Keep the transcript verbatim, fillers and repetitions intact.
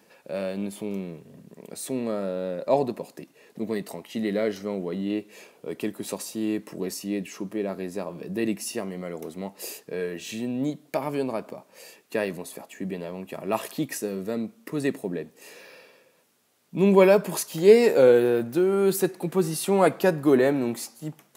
euh, ne sont, sont euh, hors de portée. Donc on est tranquille, et là je vais envoyer euh, quelques sorciers pour essayer de choper la réserve d'élixir, mais malheureusement euh, je n'y parviendrai pas, car ils vont se faire tuer bien avant, car l'Arkix va me poser problème. Donc voilà pour ce qui est euh, de cette composition à quatre golems, donc ce qui